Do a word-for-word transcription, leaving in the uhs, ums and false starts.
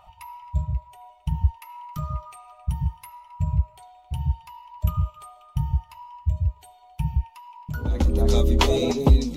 Coffee bean.